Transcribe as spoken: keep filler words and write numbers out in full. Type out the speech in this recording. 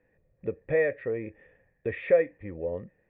the pear tree the shape you want,